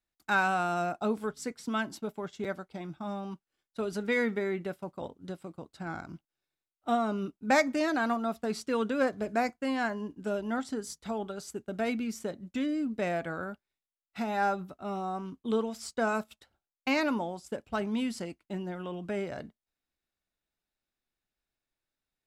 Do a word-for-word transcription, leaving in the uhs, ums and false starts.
uh, over six months before she ever came home. So it was a very, very difficult, difficult time. Um, back then, I don't know if they still do it, but back then the nurses told us that the babies that do better have um, little stuffed animals that play music in their little bed.